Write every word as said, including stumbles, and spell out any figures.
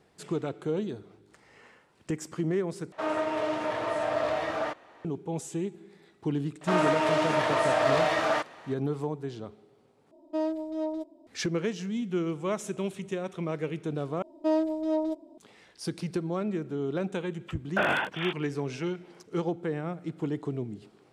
d'accueil, d'exprimer en cette nos pensées pour les victimes de l'attentat du Bataclan, il y a neuf ans déjà. Je me réjouis de voir cet amphithéâtre Marguerite de Navarre, ce qui témoigne de l'intérêt du public pour les enjeux européens et pour l'économie.